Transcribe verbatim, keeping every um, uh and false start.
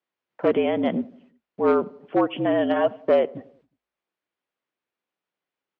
put in, and we're fortunate enough that